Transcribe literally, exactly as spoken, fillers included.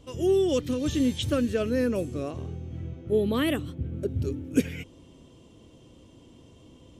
王を倒しに来たんじゃねえのか。お前ら